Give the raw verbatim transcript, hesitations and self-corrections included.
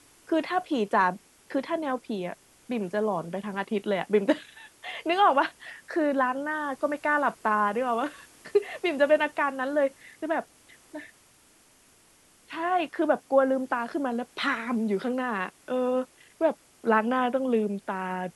คือถ้าผีจ๋าคือถ้าแนวผีอะบิ่มจะหลอนไปทั้งอาทิตย์เลยอะบิ่มจะ นึกออกปะคือล้างหน้าก็ไม่กล้าหลับตานึกออกปะคือบิ่มจะเป็นอาการนั้นเลยคือแบบใช่คือแบบกลัวลืมตาขึ้นมาแล้วพามอยู่ข้างหน้าเออแบบล้างหน้าต้องลืมตา